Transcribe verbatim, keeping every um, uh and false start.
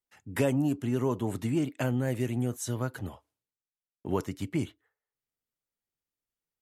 Гони природу в дверь, она вернется в окно. Вот и теперь